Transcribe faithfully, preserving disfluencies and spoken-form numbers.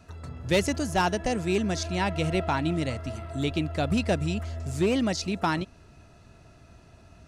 वैसे तो ज्यादातर व्हेल मछलियां गहरे पानी में रहती हैं, लेकिन कभी कभी व्हेल मछली पानी